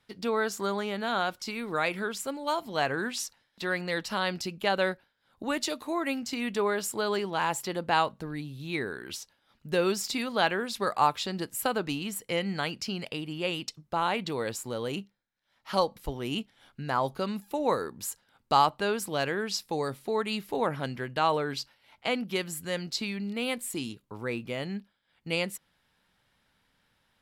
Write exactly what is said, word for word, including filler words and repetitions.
Doris Lily enough to write her some love letters during their time together, which, according to Doris Lily, lasted about three years. Those two letters were auctioned at Sotheby's in nineteen eighty-eight by Doris Lily. Helpfully, Malcolm Forbes bought those letters for four thousand four hundred dollars and gives them to Nancy Reagan. Nancy